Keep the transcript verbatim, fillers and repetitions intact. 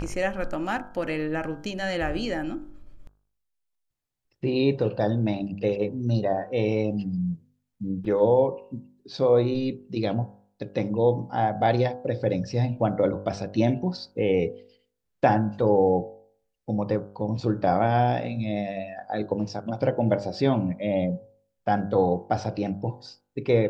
quisieras retomar por el- la rutina de la vida, ¿no? Sí, totalmente. Mira, em, yo soy, digamos, tengo ah, varias preferencias en cuanto a los pasatiempos, eh, tanto como te consultaba en, eh, al comenzar nuestra conversación, eh, tanto pasatiempos